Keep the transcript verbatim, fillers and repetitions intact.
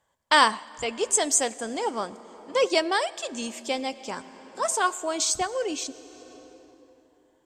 Ah, tagi d tamsalt-nniḍen. D agama i k-id-yefkan akka. Ɣas ɣef wannect-a ur yecn...